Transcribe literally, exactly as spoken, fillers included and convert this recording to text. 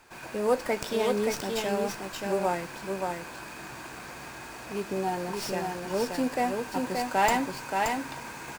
И вот какие, вот они, какие сначала они сначала бывают. бывают. Видно, наверное, вся желтенькая. Опускаем. опускаем.